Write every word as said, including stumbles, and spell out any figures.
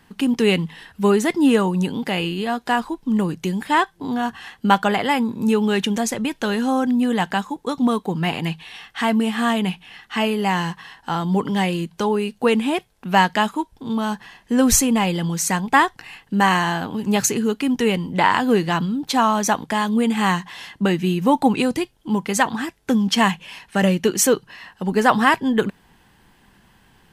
Kim Tuyền với rất nhiều những cái ca khúc nổi tiếng khác mà có lẽ là nhiều người chúng ta sẽ biết tới hơn, như là ca khúc Ước mơ của mẹ này, hai mươi hai này, hay là uh, Một ngày tôi quên hết. Và ca khúc uh, Lucy này là một sáng tác mà nhạc sĩ Hứa Kim Tuyền đã gửi gắm cho giọng ca Nguyên Hà, bởi vì vô cùng yêu thích một cái giọng hát từng trải và đầy tự sự, một cái giọng hát được